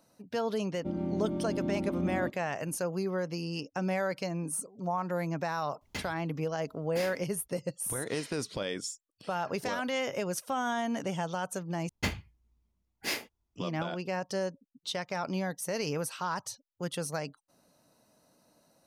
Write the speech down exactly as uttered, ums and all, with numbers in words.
building that looked like a Bank of America. And so we were the Americans wandering about trying to be like, where is this? Where is this place? But we found well, it. It was fun. They had lots of nice, you know, that. We got to check out New York City. It was hot, which was like